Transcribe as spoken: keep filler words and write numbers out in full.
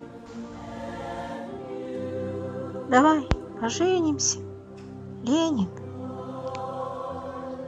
давай поженимся, Ленин.